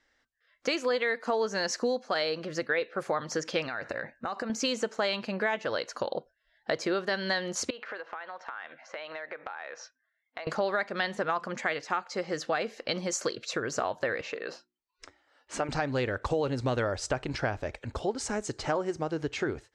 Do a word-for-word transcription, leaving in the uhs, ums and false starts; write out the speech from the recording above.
Days later, Cole is in a school play and gives a great performance as King Arthur. Malcolm sees the play and congratulates Cole. The two of them then speak for the final time, saying their goodbyes. And Cole recommends that Malcolm try to talk to his wife in his sleep to resolve their issues. Sometime later, Cole and his mother are stuck in traffic, and Cole decides to tell his mother the truth.